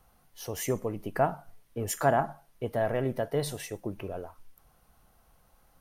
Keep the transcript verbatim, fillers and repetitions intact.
Soziopolitika, euskara eta errealitate soziokulturala.